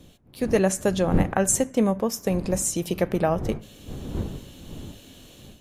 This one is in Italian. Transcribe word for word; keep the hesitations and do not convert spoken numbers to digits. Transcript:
Chiude la stagione al settimo posto in classifica piloti.